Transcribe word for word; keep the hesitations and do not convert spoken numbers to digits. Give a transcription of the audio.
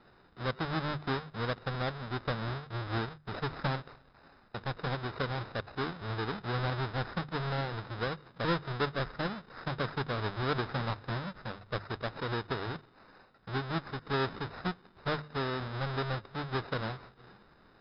La possibilité de la promenade des familles, du jeu, c'est très simple. C'est un terrain de salon de papier, un vélo, et on arrivera simplement au Québec avec une belle passerelle, sans passer par le bureau de Saint-Martin, sans passer par sur l'autoroute. Le but, c'est que ce site reste une emblématique de Salins.